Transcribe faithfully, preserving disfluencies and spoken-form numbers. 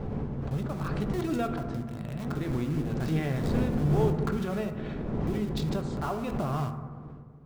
보니까 마게텔 전략 같은데 그래 보입니다. 사실 예, 뭐 그 전에 우리 진짜 싸우겠다